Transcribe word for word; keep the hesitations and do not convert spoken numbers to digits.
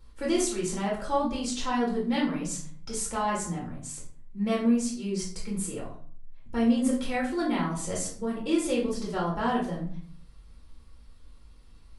For this reason, I have called these childhood memories disguised memories, memories used to conceal. By means of careful analysis, one is able to develop out of them